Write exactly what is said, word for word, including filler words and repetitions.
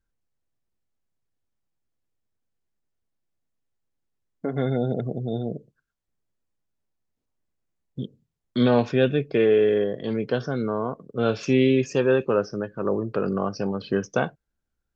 No, fíjate que en mi casa no. O sea, sí, sí había decoración de Halloween, pero no hacíamos fiesta.